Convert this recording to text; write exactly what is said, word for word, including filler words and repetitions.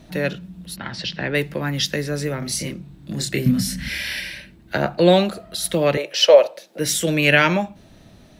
jer zna se šta je vejpovanje, šta izaziva, mislim, uzbiljimo se. Uh, long story short, da sumiramo,